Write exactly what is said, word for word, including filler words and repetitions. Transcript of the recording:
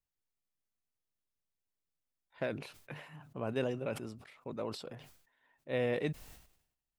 حلو. وبعدين لك دلوقتي اصبر، خد اول سؤال. آه، ايه